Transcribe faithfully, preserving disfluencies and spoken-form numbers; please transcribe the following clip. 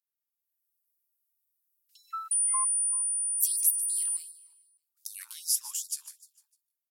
Слушатели,